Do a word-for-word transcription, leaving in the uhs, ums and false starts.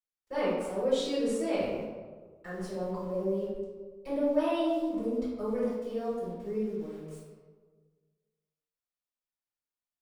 Thanks, I wish you the same, answered Uncle Billy, and away he went over the field and through the woods.